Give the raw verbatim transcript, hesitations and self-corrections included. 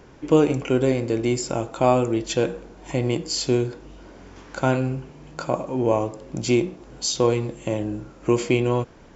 People included in The list Are Karl Richard Hanitsch, Kanwaljit Soin and Rufino